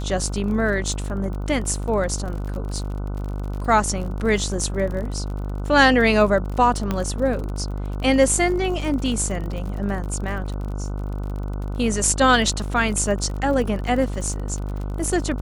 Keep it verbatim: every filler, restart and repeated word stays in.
just emerged from the dense forest on the coast, crossing bridgeless rivers, floundering over bottomless roads, and ascending and descending immense mountains. He is astonished to find such elegant edifices in such a